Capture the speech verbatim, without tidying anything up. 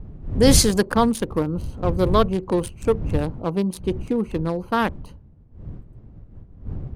This is the consequence of the logical structure of institutional fact.